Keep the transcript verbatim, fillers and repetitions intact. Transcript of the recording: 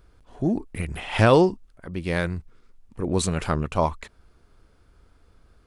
"Who in hell?" I began, but it wasn't a time to talk.